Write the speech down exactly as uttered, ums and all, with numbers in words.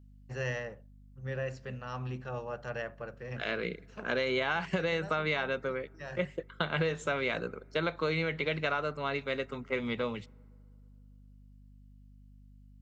है, मेरा इस पे नाम लिखा हुआ था रैपर पे। अरे तो अरे यार, अरे इतना सब याद है इम्पोर्टेंट क्या है? तुम्हें। अरे सब याद है तुम्हें। चलो कोई नहीं, मैं टिकट करा दो तुम्हारी, पहले तुम फिर मिलो मुझे।